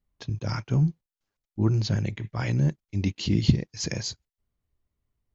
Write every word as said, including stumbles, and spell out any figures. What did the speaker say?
Datum wurden seine Gebeine in die Kirche Ss.